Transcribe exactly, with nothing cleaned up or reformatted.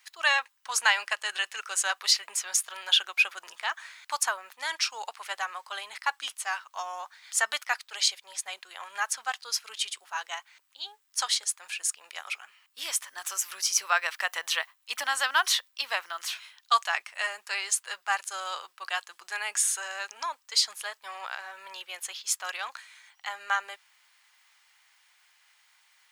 które poznają katedrę tylko za pośrednictwem strony naszego przewodnika. Po całym wnętrzu opowiadamy o kolejnych kaplicach, o zabytkach, które się w nich znajdują, na co warto zwrócić uwagę i co się z tym wszystkim wiąże. Jest na co zwrócić uwagę w katedrze. I to na zewnątrz, i wewnątrz. O tak, to jest bardzo bogaty budynek z no, tysiącletnią mniej więcej historią. Mamy